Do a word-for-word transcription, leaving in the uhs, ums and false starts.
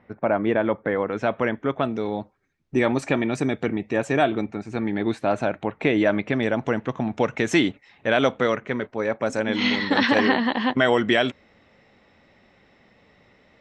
Pues para mí era lo peor. O sea, por ejemplo, cuando digamos que a mí no se me permitía hacer algo, entonces a mí me gustaba saber por qué. Y a mí que me dieran, por ejemplo, como porque sí, era lo peor que me podía pasar en el mundo. En serio, me volvía